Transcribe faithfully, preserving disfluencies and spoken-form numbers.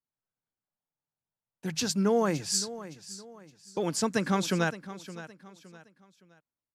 They're just noise. But when something comes from that,